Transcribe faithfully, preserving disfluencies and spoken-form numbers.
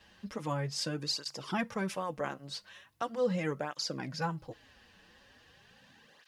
provides services to high-profile brands, and we'll hear about some examples.